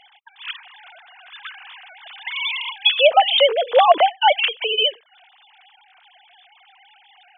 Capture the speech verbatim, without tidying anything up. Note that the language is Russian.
И машины долго, а четыре.